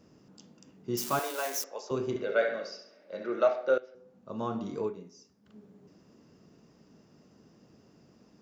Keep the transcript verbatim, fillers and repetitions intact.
His funny lines also hit the right notes and drew laughter among the audience.